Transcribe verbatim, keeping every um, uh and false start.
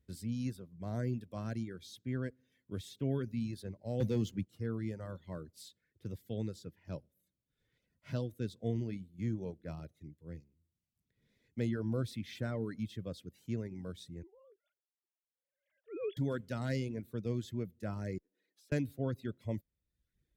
disease of mind, body, or spirit, restore these and all those we carry in our hearts to the fullness of health. Health as only you, O God, can bring. May your mercy shower each of us with healing mercy. And who are dying and for those who have died, send forth your comfort.